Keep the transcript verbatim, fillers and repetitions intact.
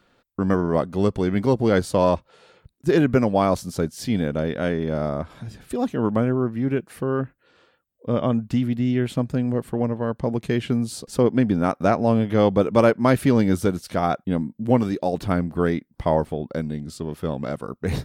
remember about Gallipoli. I mean, Gallipoli I saw, it had been a while since I'd seen it. I I, uh, I feel like I might have reviewed it for uh, on D V D or something, but for one of our publications. So maybe not that long ago, but but I, my feeling is that it's got, you know, one of the all-time great, powerful endings of a film ever.